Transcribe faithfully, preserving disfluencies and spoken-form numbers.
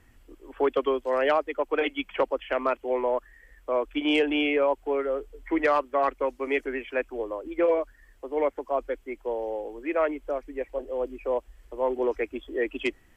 folytatódott volna a játék, akkor egyik csapat sem mert volna kinyílni, akkor csúnyabb, zártabb mérkőzés lett volna. Így a, az olaszok átvették az irányítást, ugye, vagyis az angolok egy, kis, egy kicsit